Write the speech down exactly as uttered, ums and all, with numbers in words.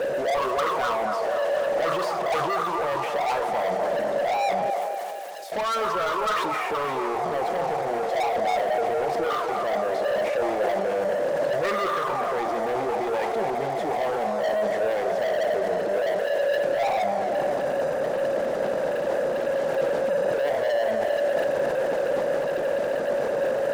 water wayhounds, or just or give the edge to iPhone. Um, as far as uh, we'll actually show you, that's one thing we were talking about. Let's go to the cameras and show you what I'm doing. And maybe you'll think I'm crazy. Maybe you'll be like, dude, you're being too hard on the droid. It's not that big of a deal. Um,